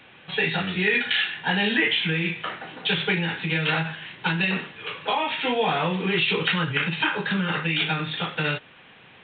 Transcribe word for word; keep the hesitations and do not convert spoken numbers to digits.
So it's up to you. And then literally just bring that together. And then after a while, a really short time here, the fat will come out of the um, uh,